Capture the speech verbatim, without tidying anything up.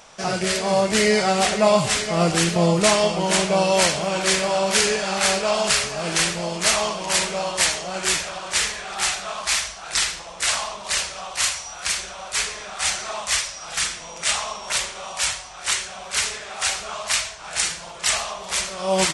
علي علي أعلى علي مولا مولا علي علي أعلى علي مولا مولا علي علي